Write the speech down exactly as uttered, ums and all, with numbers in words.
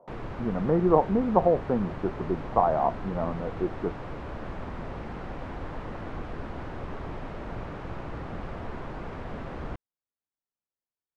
you know, maybe the maybe the whole thing is just a big psyop, you know, and that it's just.